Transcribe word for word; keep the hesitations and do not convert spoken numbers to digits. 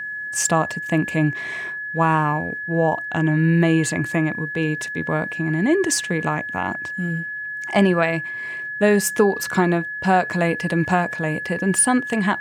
started thinking, wow, what an amazing thing it would be to be working in an industry like that. Mm. Anyway, those thoughts kind of percolated and percolated, and something happened